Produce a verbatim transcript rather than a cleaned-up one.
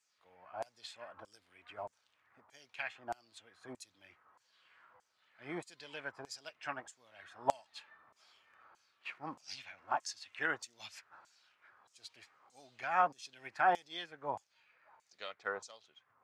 I had this sort of delivery job. It paid cash in hand, so it suited me. I used to deliver to this electronics warehouse a lot. You wouldn't believe how lax the security was. Just this old guard that should have retired years ago. The guard terror assaulted?